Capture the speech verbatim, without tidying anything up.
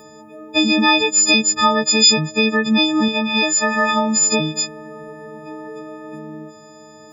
The United States politician favored mainly in his or her home state.